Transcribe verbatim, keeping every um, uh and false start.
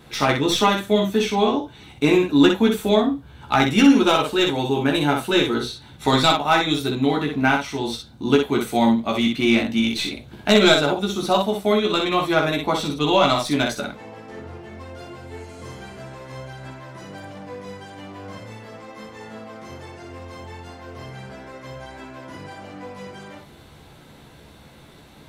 triglyceride form fish oil in liquid form, ideally without a flavor, although many have flavors. For example, I use the Nordic Naturals liquid form of E P A and D H E. Anyway guys, I hope this was helpful for you. Let me know if you have any questions below, and I'll see you next time.